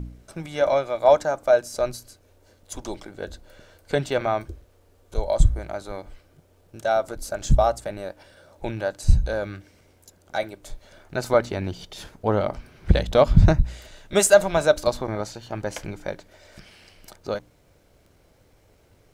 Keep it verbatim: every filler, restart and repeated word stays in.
wie ihr eure Raute habt, weil es sonst zu dunkel wird. Könnt ihr mal so ausprobieren. Also da wird es dann schwarz, wenn ihr hundert ähm, eingibt. Und das wollt ihr nicht. Oder vielleicht doch. Müsst einfach mal selbst ausprobieren, was euch am besten gefällt. So.